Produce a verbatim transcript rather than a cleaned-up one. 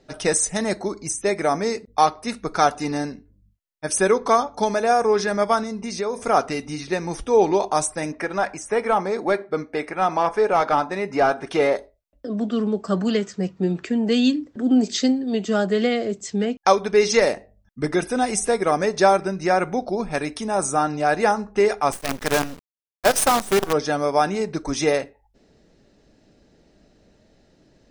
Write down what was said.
kes hene ku Instagram'ı aktif bikartînin. Efseroka komeleya rojnamevanên Dîcle û Firatê Dîcle Muftoğlu aslenkirina Instagram'ı wek binpêkirina mafê ragihandinê diyar dike. Bu durumu kabul etmek mümkün değil. Bunun için mücadele etmek. Ew dibêje bi girtina Instagram'ê cardin diyar bû ku herêkîna zanyariyan tê aslenkirin. Ev sansûr rojnamevaniyê dikuje.